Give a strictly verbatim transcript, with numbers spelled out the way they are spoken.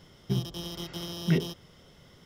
Beh